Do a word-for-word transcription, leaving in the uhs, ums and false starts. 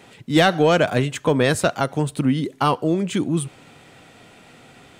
E agora a gente começa a construir aonde os